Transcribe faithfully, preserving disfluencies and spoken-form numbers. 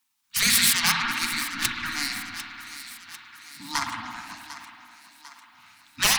Jesus said, I can give you a good command. Love one another. Not